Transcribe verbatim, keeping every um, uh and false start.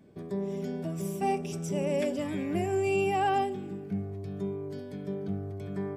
Perfected a million